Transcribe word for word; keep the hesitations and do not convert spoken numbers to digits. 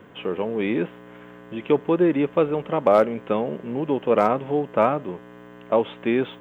professor João Luiz, de que eu poderia fazer um trabalho, então, no doutorado voltado aos textos